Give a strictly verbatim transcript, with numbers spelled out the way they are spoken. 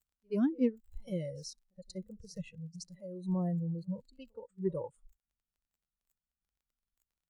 The idea of Pears had taken possession of Mister Hale's mind and was not to be got rid of.